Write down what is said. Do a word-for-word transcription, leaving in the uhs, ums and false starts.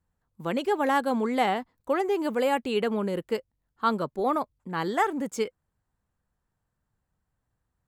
வணிக வளாகம் உள்ள குழந்தைங்க விளையாட்டு இடம் ஒன்னு இருக்கு, அங்க போனோம் நல்லா இருந்துச்சு.